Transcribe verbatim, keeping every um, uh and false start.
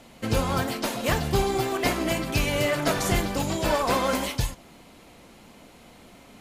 Ja kuudennen kierroksen tuon.